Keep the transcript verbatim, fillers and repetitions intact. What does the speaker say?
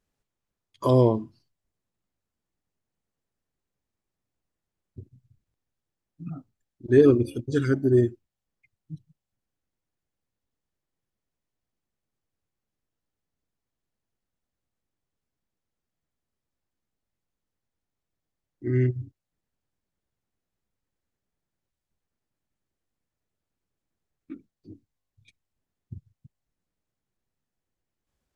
اه. ليه ما بتحبش الحاجات دي ليه؟ مم.